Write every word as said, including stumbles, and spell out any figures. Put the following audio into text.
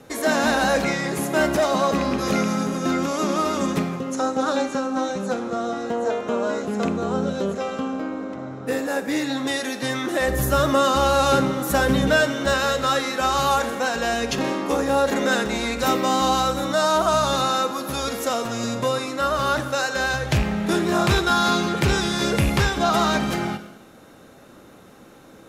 Elə bilmirdim heç zaman səni məndən ayırar fələk, qoyar məni qabağına, bu cür salıb oynar fələk. Dünyanın altı üstü var,